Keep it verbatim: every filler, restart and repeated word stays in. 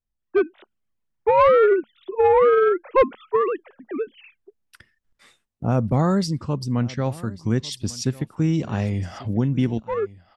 Uh, bars and clubs in Montreal uh, for Glitch specifically, I wouldn't be able to